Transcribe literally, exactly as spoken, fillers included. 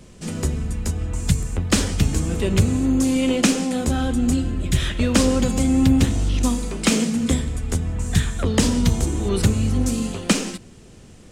If you knew anything about me, you would have been much more tender. Ooh, squeezing me.